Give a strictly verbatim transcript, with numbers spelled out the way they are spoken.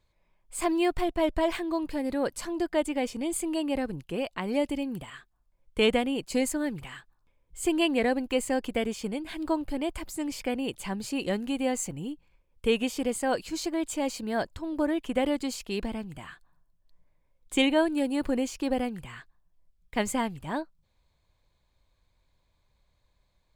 삼육팔팔팔 항공편으로 청도까지 가시는 승객 여러분께 알려드립니다. 대단히 죄송합니다. 승객 여러분께서 기다리시는 항공편의 탑승 시간이 잠시 연기되었으니 대기실에서 휴식을 취하시며 통보를 기다려주시기 바랍니다. 즐거운 연휴 보내시기 바랍니다. 감사합니다.